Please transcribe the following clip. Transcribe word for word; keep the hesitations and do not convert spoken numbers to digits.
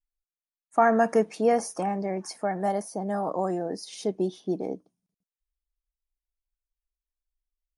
Pharmacopoeia standards for medicinal oils should be heeded.